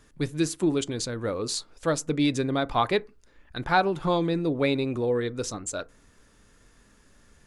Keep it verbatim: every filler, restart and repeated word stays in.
With this foolishness I rose, thrust the beads into my pocket, and paddled home in the waning glory of the sunset.